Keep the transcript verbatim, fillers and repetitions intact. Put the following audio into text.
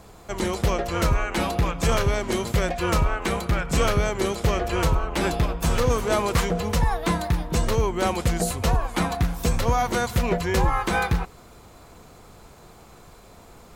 mi ò pọ̀ tó tí ọ̀rẹ́ mi ò fẹ́ tó tí ọ̀rẹ́ mi ò pọ̀ tó lówó bí a mo ti kú lówó bí a mo ti sùn ó wá fẹ́ fún un dín.